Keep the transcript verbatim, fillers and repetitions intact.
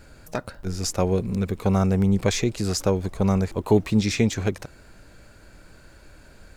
Tak. Zostały wykonane mini pasieki, zostało wykonanych około pięćdziesiąt hektarów.